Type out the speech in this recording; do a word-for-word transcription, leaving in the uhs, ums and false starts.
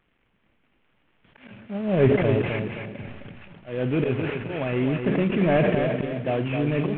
Ai, cara. Aí é dureza. Bom, aí você tem que, né, ter habilidade de negociar.